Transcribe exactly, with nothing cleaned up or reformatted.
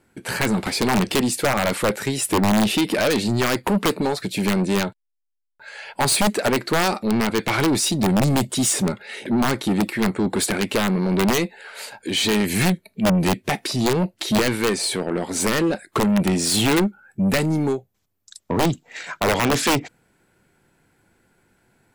Très impressionnant, mais quelle histoire à la fois triste et magnifique. Ah oui, j'ignorais complètement ce que tu viens de dire. Ensuite, avec toi, on m'avait parlé aussi de mimétisme. Moi qui ai vécu un peu au Costa Rica à un moment donné, j'ai vu des papillons qui avaient sur leurs ailes comme des yeux d'animaux. Oui, alors en effet,